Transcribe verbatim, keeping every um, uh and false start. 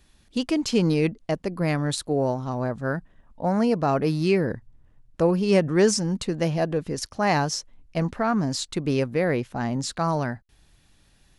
He continued at the grammar school, however, only about a year, though he had risen to the head of his class and promised to be a very fine scholar.